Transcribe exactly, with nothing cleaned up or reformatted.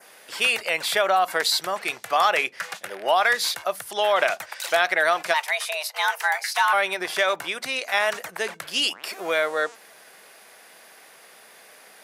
heat and showed off her smoking body in the waters of Florida. Back in her home country, she's known for starring in the show Beauty and the Geek, where we're